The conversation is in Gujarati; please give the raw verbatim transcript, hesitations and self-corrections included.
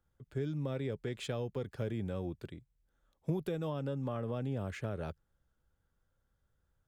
ફિલ્મ મારી અપેક્ષાઓ પર ખરી ન ઉતરી. હું તેનો આનંદ માણવાની આશા રાખ